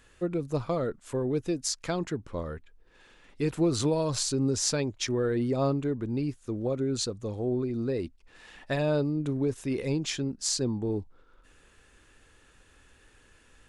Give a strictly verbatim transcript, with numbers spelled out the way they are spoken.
of the heart, for with its counterpart it was lost in the sanctuary yonder beneath the waters of the holy lake, and with the ancient symbol